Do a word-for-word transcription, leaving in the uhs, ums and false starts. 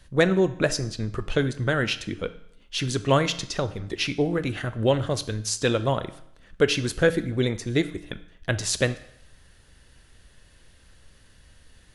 When Lord Blessington proposed marriage to her, she was obliged to tell him that she already had one husband still alive, but she was perfectly willing to live with him and to spend